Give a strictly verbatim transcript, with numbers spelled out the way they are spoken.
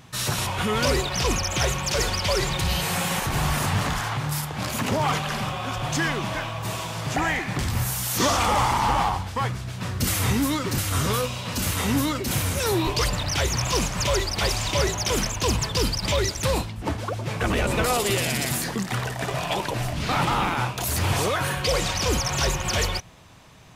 One, two, three. Come on, fight. На мое здоровье!